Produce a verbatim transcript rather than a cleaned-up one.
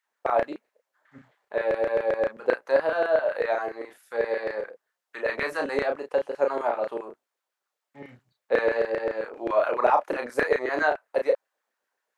عادي. آه بدأتها يعني في في الأجازة اللي هي قبل التالتة ثانوي على طول. إمم. آه و ولعبت الأجزاء، يعني أنا أدي